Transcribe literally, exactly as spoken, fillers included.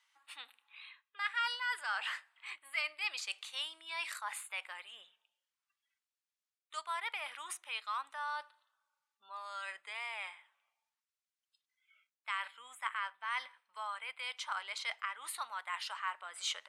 محل نذار، زنده میشه. کی میای خواستگاری؟ دوباره بهروز پیغام داد مرده. در روز اول وارد چالش عروس و مادر شوهر بازی شده.